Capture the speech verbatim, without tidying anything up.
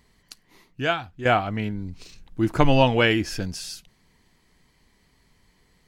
Yeah, yeah. I mean, we've come a long way since